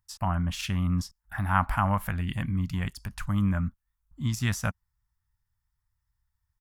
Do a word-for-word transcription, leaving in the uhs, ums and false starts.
via machines and how powerfully it mediates between them. Easier said